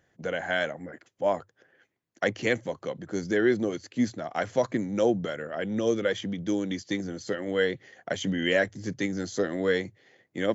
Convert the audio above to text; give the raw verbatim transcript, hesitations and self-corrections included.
that I had. I'm like, fuck, I can't fuck up because there is no excuse now. I fucking know better. I know that I should be doing these things in a certain way. I should be reacting to things in a certain way. You know,